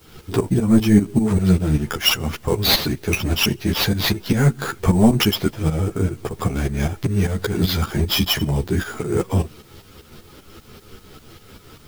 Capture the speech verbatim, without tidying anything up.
Do ile będzie głównym zadaniem Kościoła w Polsce i też w naszej diecezji, jak połączyć te dwa pokolenia, jak zachęcić młodych o